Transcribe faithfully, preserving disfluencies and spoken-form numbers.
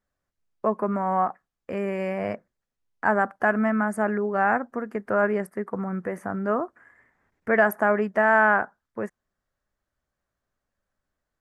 o como eh, adaptarme más al lugar porque todavía estoy como empezando, pero hasta ahorita pues